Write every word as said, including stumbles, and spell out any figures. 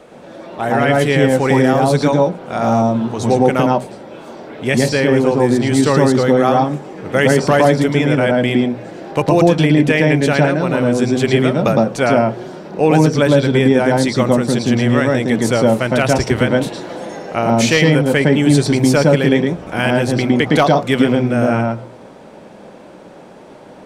I arrived here forty-eight hours ago, um, was woken up yesterday with all these news stories going around. Very surprising to me that I'd been purportedly detained in China when I was in Geneva, but uh, always a pleasure to be at the I M C conference in Geneva. I think it's a fantastic event. Um, shame that fake news has been circulating and has been picked up given uh,